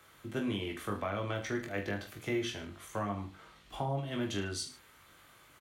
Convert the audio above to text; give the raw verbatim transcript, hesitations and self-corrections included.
the need for biometric identification from palm images